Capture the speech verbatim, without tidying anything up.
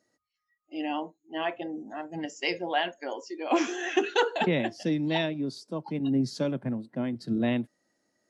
you know, now I can, I'm going to save the landfills, you know. Yeah, so now you're stopping these solar panels going to landfills.